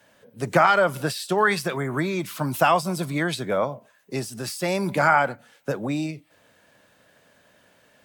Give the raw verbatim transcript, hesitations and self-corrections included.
The God of the stories that we read from thousands of years ago is the same God that we